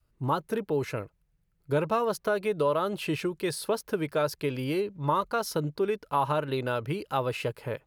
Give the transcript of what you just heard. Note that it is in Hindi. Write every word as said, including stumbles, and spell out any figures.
मातृपोषण गर्भावस्था के दौरान शिशु के स्वस्थ विकास के लिए माँ का संतुलित आहार लेना भी आवश्यक है।